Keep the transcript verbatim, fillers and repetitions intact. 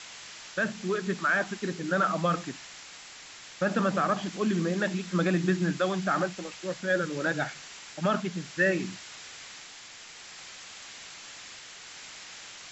بس وقفت معايا فكره ان انا اماركت. فانت ما تعرفش تقول لي، بما انك ليك في مجال البيزنس ده وانت عملت مشروع فعلا ونجح، اماركت ازاي؟